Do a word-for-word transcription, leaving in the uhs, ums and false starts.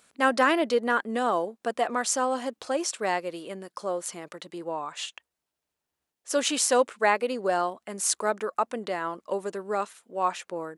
Now Dinah did not know but that Marcella had placed Raggedy in the clothes hamper to be washed. So she soaped Raggedy well and scrubbed her up and down over the rough washboard.